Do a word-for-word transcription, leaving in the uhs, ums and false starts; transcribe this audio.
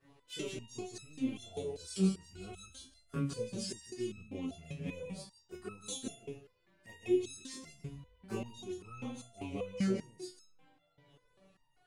设定做出变化的设计值，分成the sixteen boys and girls, the girls school. At age sixteen, girls will grow up and learn trades.